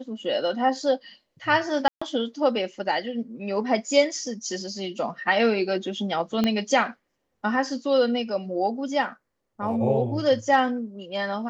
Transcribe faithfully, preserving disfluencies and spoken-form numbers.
数学的，它是它是当时特别复杂，就是牛排煎是其实是一种，还有一个就是你要做那个酱，然后它是做的那个蘑菇酱，然后蘑菇哦，的酱里面的话，